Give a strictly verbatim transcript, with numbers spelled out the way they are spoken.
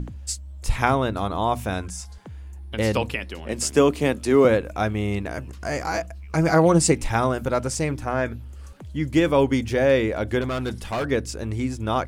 talent on offense. And, and still can't do anything. And still can't do it. I mean, I I, I, I want to say talent, but at the same time, you give O B J a good amount of targets, and he's not